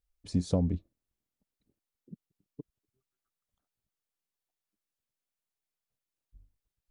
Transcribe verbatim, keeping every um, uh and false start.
apocalipsis zombie.